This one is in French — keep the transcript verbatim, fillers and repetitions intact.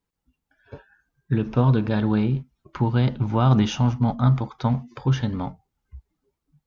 Le port de Galway pourrait voir des changements importants prochainement.